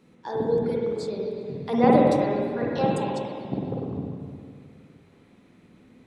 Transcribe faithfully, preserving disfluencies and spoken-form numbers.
Agglutinin, another term for antigen.